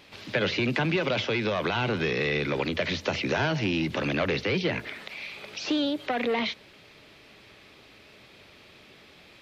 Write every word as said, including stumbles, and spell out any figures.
Pero sí, en cambio, habrás oído hablar de lo bonita que es esta ciudad y pormenores de ella. Sí, por las